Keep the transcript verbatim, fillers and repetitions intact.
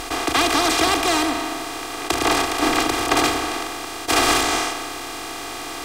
I call shotgun.